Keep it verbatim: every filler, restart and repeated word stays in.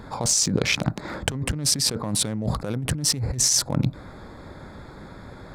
خاصی داشتن. تو میتونستی سکانس‌های مختلف میتونستی حس کنی.